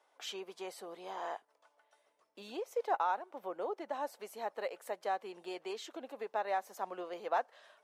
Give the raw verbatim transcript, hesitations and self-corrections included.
ශ්‍රී විජේසූරිය ඊයේ සිට ආරම්භ වුණු දෙදහස් විසිහතර එක්සත් ජාතීන්ගේ දේශගුණික විපර්යාස සමුළුවේ හෙවත්